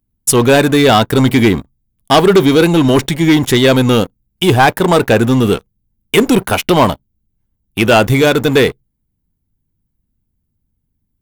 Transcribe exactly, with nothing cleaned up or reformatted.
സ്വകാര്യതയെ ആക്രമിക്കുകയും അവരുടെ വിവരങ്ങൾ മോഷ്ടിക്കുകയും ചെയ്യാമെന്ന് ഈ ഹാക്കർമാർ കരുതുന്നത് എന്തൊരു കഷ്ടമാണ്. ഇത് അധികാരത്തിന്റെ